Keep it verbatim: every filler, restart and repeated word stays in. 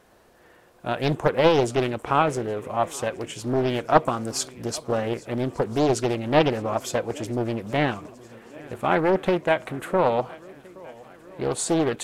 Uh, input A is getting a positive offset, which is moving it up on this display, and input B is getting a negative offset, which is moving it down. If I rotate that control, you'll see that